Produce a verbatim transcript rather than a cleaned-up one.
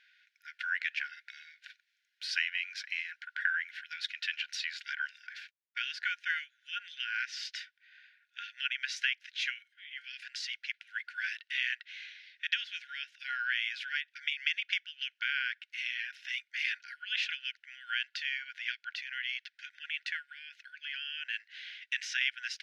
a very good job of savings and preparing for those contingencies later in life. Now let's go through one last uh, money mistake that you you often see people regret, and it deals with Roth I R As, right? I mean, many people look back and think, man, I really should have looked more into the opportunity to put money into a Roth early on and, and save in this